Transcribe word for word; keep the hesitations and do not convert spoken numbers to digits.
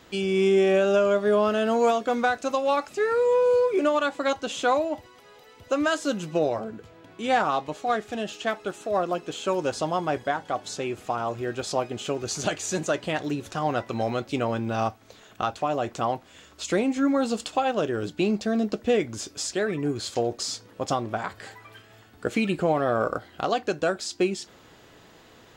Hello everyone and welcome back to the walkthrough! You know what I forgot to show? The message board! Yeah, before I finish chapter four I'd like to show this. I'm on my backup save file here just so I can show this, like, since I can't leave town at the moment, you know, in uh, uh, Twilight Town. Strange rumors of Twilighters being turned into pigs. Scary news, folks. What's on the back? Graffiti corner. I like the dark space